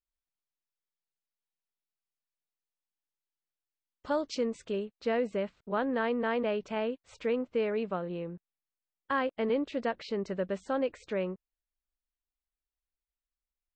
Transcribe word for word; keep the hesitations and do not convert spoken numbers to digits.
Polchinski, Joseph nineteen ninety-eight A, String Theory Volume I, An Introduction to the Bosonic String.